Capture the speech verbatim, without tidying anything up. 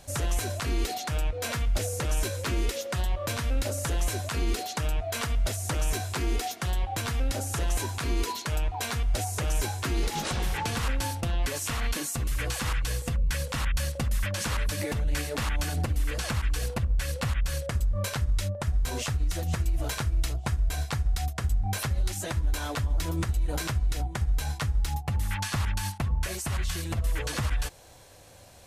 Sexy bitch, a sexy bitch, a sexy bitch, a sexy bitch, a sexy bitch, a sexy bitch. Yes, I can see it. 'Cause every girl here wanna be it. Oh, she's a diva. I feel the same and I wanna meet her. They say she low.